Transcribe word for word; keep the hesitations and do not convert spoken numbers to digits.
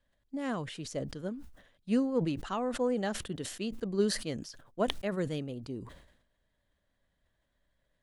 "Now," she said to them, "you will be powerful enough to defeat the Blueskins, whatever they may do."